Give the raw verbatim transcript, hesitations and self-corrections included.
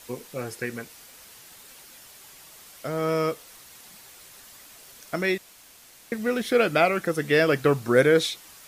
uh, statement? Uh, I mean, it really shouldn't matter because again, like they're British.